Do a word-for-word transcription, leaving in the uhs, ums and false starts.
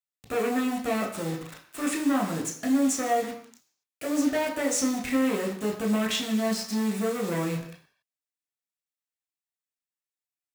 but remained thoughtful for a few moments, and then said, "It was about that same period that the Marchioness de Villeroy